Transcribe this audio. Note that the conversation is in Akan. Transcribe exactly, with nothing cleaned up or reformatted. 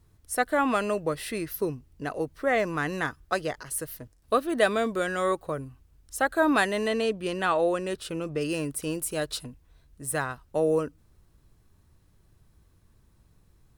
Sakraman no bɔhwee fam na opirae ma na ɔyɛ asefe. Ofi da member no rekɔ no, Sakraman ne nana ebien na ɔwɔ n'akyi no bɛyɛ ntiantia kyɛn za ɔwɔ